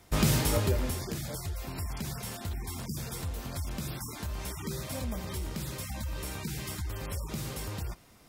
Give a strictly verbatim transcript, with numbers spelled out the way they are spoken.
rápidamente se deshace.